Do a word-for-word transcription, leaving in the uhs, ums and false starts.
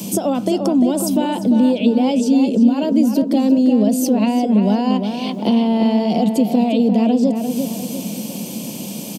سأعطيكم وصفة لعلاج مرض الزكام والسعال وارتفاع درجة